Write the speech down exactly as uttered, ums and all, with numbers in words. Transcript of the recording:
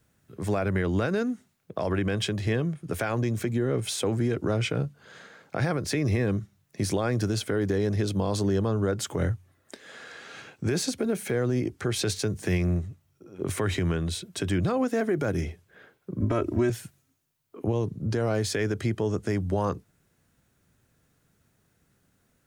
Vladimir Lenin, already mentioned him, the founding figure of Soviet Russia. I haven't seen him. He's lying to this very day in his mausoleum on Red Square. This has been a fairly persistent thing for humans to do, not with everybody, but with, well, dare I say, the people that they want